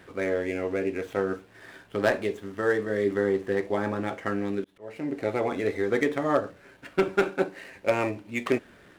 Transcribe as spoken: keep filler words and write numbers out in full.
there, you know, ready to serve. So that gets very, very, very thick. Why am I not turning on the distortion? Because I want you to hear the guitar. um, you can